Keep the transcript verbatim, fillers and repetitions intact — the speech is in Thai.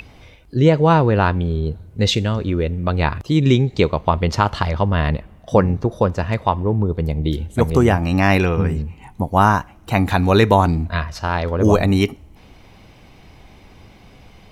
เรียกว่าเวลามี national event บางอย่างที่ลิงก์เกี่ยวกับความเป็นชาติไทยเข้ามาเนี่ยคนทุกคนจะให้ความร่วมมือเป็นอย่างดียกตัวอย่างง่ายๆเลยบอกว่าแข่งขันวอลเลย์บอลอ่าใช่วอลเลย์บอลอันนี้